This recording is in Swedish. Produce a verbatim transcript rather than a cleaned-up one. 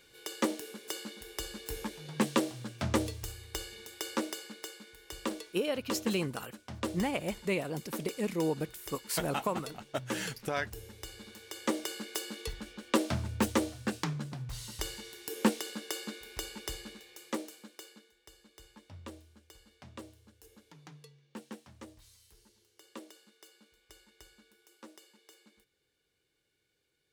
Är det Christer Lindarw? Nej, det är det inte, för det är Robert Fuchs. Välkommen. Tack.